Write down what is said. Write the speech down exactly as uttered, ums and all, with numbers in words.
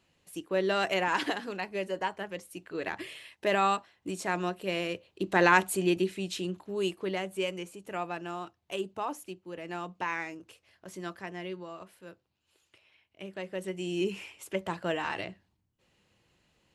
Sì, quello era una cosa data per sicura, però diciamo che i palazzi, gli edifici in cui quelle aziende si trovano e i posti pure, no? Bank o se no Canary Wharf, è qualcosa di spettacolare.